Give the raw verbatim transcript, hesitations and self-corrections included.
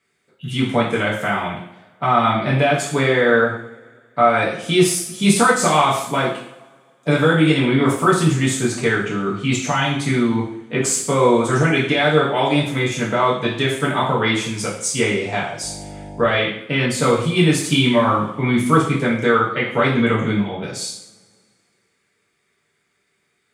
viewpoint that I found. Um, and that's where uh, he's, he starts off like at the very beginning, when we were first introduced to his character, he's trying to expose or trying to gather up all the information about the different operations that the C I A has, right? And so he and his team are, when we first meet them, they're like right in the middle of doing all this.